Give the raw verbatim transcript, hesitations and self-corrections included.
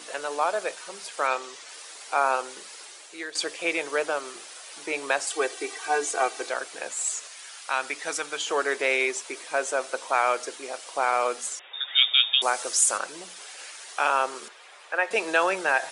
And a lot of it comes from um, your circadian rhythm being messed with because of the darkness, um, because of the shorter days, because of the clouds, if you have clouds, lack of sun. Um, and I think knowing that